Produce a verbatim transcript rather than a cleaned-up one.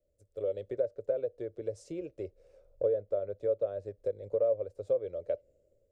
niin pitäisikö tälle tyypille silti ojentaa nyt jotain sitten niin kuin rauhallista sovinnon kättä?